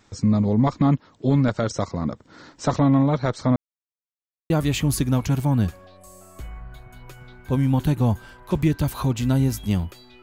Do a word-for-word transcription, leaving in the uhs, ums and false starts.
olmaqla on nəfər saxlanıb. Saxlananlar həbsxanada pojawia się sygnał czerwony. Pomimo tego kobieta wchodzi na jezdnię.